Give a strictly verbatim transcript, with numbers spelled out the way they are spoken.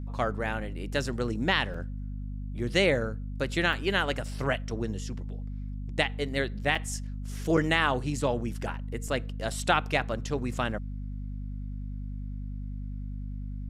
card round, and it doesn't really matter. You're there, but you're not you're not like a threat to win the Super Bowl. That and there that's for now, he's all we've got. It's like a stopgap until we find a